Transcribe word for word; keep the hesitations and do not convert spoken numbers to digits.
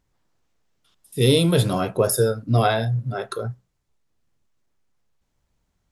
Sim, mas não é com essa, não é, não é com...